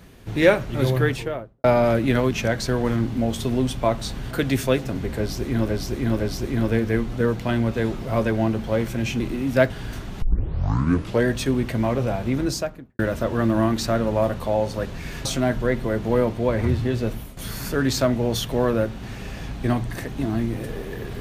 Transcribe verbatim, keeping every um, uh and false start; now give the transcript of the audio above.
Yeah, it was a great shot. Uh, you know, he checks. They were winning most of the loose pucks. Could deflate them because you know, there's you know, there's you know, they they they were playing what they how they wanted to play, finishing that. A play or two, we come out of that. Even the second period, I thought we were on the wrong side of a lot of calls. Like Pastrnak breakaway, boy oh boy, he's here's a thirty-some goal scorer that, you know, you know.